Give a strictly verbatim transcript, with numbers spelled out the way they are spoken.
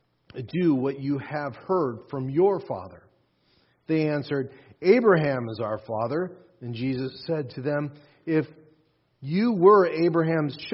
do what you have heard from your father." They answered, "Abraham is our father." And Jesus said to them, "If you were Abraham's